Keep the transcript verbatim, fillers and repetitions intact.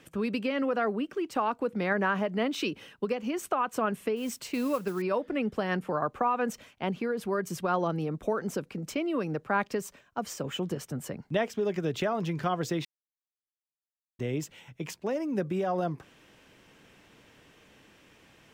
We begin with our weekly talk with Mayor Naheed Nenshi. We'll get his thoughts on phase two of the reopening plan for our province and hear his words as well on the importance of continuing the practice of social distancing. Next, we look at the challenging conversation days explaining the B L M